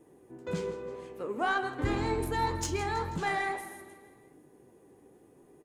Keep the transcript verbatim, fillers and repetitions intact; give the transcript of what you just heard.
for all the things that you've missed.